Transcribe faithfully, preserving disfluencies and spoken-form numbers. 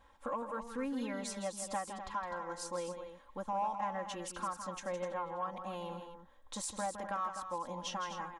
For over three years he had studied tirelessly, with all energies concentrated on one aim, to spread the gospel in China.